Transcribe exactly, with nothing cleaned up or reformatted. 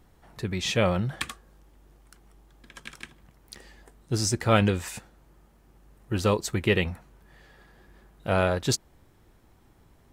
to be shown. This is the kind of results we're getting. Uh, just